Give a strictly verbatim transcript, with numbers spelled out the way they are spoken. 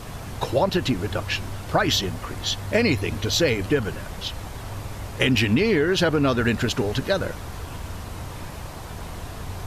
Quantity reduction, price increase, anything to save dividends. Engineers have another interest altogether.